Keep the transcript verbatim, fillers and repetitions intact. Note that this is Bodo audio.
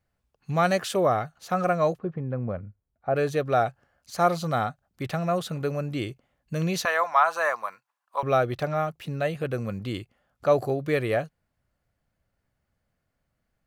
मानेकश'आ सांग्रांआव फैफिनदोंमोन आरो जेब्ला सार्जना बिथांनाव सोंदोंमोन दि नोंनि सायाव मा जायामोन, अब्ला बिथाङा फिननाय होदोंमोन दि गावखौ बेरेआ जोबोद